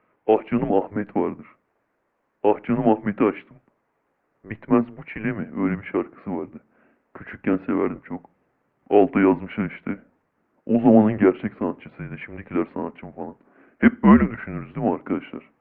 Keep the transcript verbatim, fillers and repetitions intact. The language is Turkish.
Ah canım Ahmet vardır. Ah canım Ahmet'i açtım. Bitmez bu çile mi? Öyle bir şarkısı vardı. Küçükken severdim çok. Alta yazmışlar işte. O zamanın gerçek sanatçısıydı. Şimdikiler sanatçı mı falan. Hep böyle düşünürüz değil mi arkadaşlar?